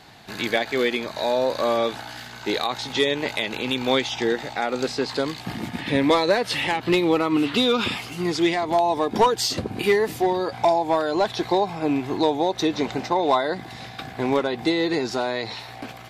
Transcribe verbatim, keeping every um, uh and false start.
evacuating all of the oxygen and any moisture out of the system. And while that's happening, what I'm going to do is we have all of our ports here for all of our electrical and low voltage and control wire. And what I did is I